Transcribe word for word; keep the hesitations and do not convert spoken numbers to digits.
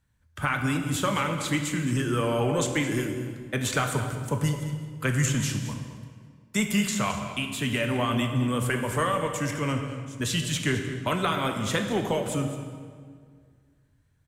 Pakket ind i så mange tvetydigheder og underspillethed, at det slap for, forbi revycensuren. Det gik så indtil januar nitten femogfyrre, hvor tyskernes nazistiske håndlanger i Sandburgkorpset